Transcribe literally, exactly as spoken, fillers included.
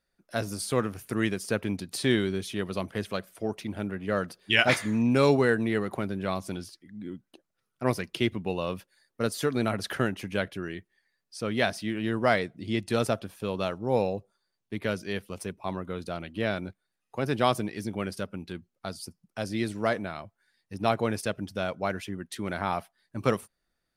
as the sort of three that stepped into two this year, was on pace for like fourteen hundred yards. Yeah. That's nowhere near what Quentin Johnston is, I don't want to say capable of, but it's certainly not his current trajectory. So yes, you, you're right. He does have to fill that role, because if, let's say, Palmer goes down again, Quentin Johnston isn't going to step into, as as he is right now, is not going to step into that wide receiver two and a half and put up